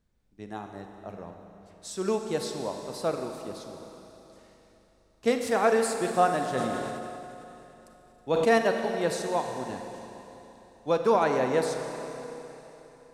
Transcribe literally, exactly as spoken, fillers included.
بنعمة الرب. سلوك يسوع، تصرف يسوع. كان في عرس بقانا الجليل، وكانت أم يسوع هناك، ودعي يسوع